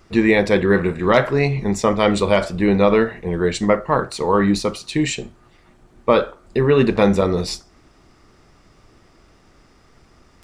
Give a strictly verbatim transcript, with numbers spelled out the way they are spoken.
do the antiderivative directly, and sometimes you'll have to do another integration by parts or use substitution. But it really depends on this